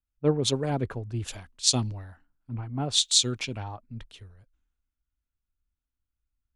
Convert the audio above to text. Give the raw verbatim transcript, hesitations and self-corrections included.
There was a radical defect somewhere, and I must search it out and cure it.